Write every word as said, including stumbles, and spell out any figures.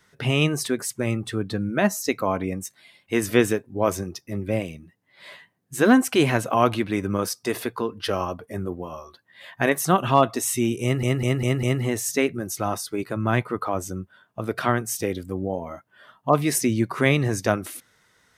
pains to explain to a domestic audience his visit wasn't in vain. Zelensky has arguably the most difficult job in the world, and it's not hard to see in, in, in, in, in his statements last week a microcosm of the current state of the war. Obviously, Ukraine has done